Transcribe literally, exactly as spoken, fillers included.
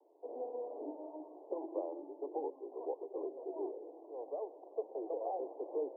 Some fans are supportive of what the police are doing. Well, well, it's the